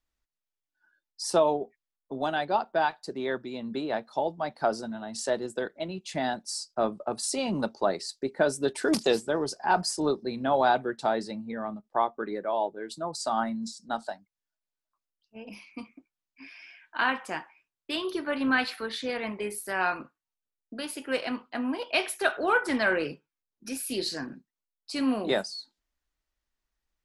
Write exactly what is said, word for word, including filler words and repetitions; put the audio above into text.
So when I got back to the Airbnb, I called my cousin and I said, is there any chance of, of seeing the place? Because the truth is there was absolutely no advertising here on the property at all. There's no signs, nothing. Okay. Arta, thank you very much for sharing this um, basically an extraordinary decision to move. Yes.